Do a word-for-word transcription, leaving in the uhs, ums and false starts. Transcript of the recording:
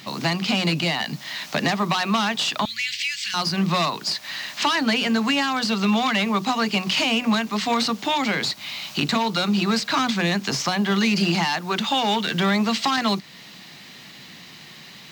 then Kane again, but never by much, only a few thousand votes. Finally, in the wee hours of the morning, Republican Kane went before supporters. He told them he was confident the slender lead he had would hold during the final